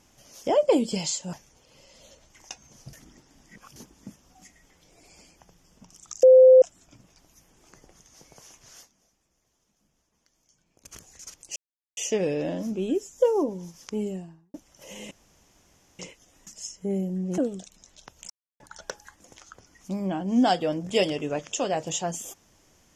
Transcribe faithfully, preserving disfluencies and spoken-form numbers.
Jaj, de ügyes vagy. Schön bist du. Ja. Schön bist du. Na, nagyon gyönyörű vagy, csodálatosan